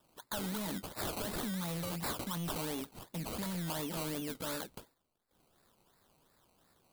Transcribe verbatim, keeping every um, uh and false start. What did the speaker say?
I went, stretching my legs clumsily and feeling my ear in the dark.